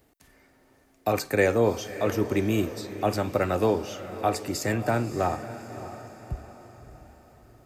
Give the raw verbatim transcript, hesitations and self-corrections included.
Els creadors, els oprimits, els emprenedors, els qui senten la.